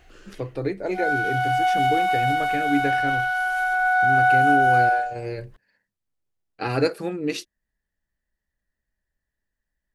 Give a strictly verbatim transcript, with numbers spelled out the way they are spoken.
فاضطريت الجا للانترسكشن بوينت، يعني هما كانوا بيدخنوا، هما كانوا آه، عاداتهم مش